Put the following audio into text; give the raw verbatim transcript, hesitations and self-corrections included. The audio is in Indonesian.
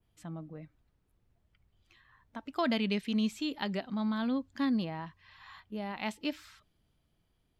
sama gue. Tapi kok dari definisi agak memalukan ya. Ya as if